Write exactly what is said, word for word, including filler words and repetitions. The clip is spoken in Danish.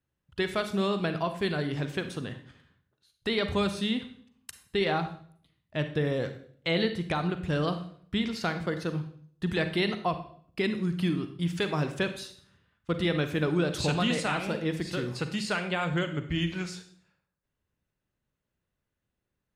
Det er først noget, man opfinder i halvfemserne. Det jeg prøver at sige, det er, at øh, alle de gamle plader, Beatles-sange for eksempel, de bliver genop, genudgivet i femoghalvfems, fordi at man finder ud af, at trommerne er så effektive. Så, så de sange, jeg har hørt med Beatles,